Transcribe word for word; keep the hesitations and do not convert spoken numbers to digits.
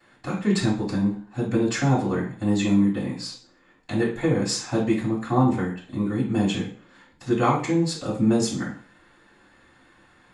Doctor Templeton had been a traveler in his younger days, and at Paris had become a convert in great measure to the doctrines of Mesmer.